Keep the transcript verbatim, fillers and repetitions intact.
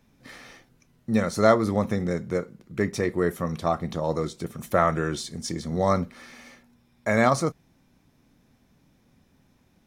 Yeah, so that was one thing that the big takeaway from talking to all those different founders in season one. And I also